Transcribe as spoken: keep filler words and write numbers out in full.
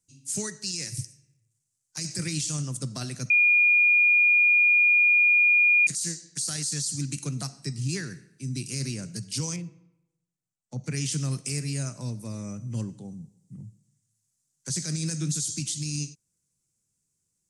fortieth iteration of the Balikat exercises will be conducted here in the area, the joint operational area of uh, NOLCOM. No? Kasi kanina dun sa speech ni